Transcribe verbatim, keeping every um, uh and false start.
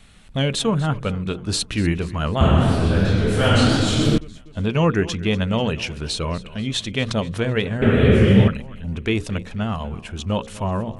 Now, it so happened at this period of my life, and in order to gain a knowledge of this sort, I used to get up very early every morning and bathe in a canal which was not far off.